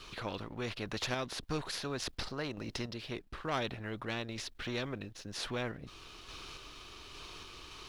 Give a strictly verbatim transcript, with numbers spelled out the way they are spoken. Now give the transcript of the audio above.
He called her wicked. The child spoke so as plainly to indicate pride in her granny's preeminence in swearing.